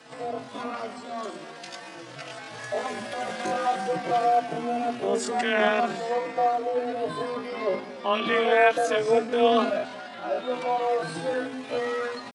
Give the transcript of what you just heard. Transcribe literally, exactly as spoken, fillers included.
Oscar, Oliver segundo.